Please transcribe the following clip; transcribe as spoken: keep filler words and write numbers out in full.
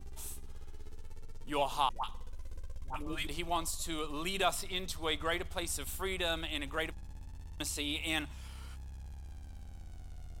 your heart. He wants to lead us into a greater place of freedom and a greater intimacy. And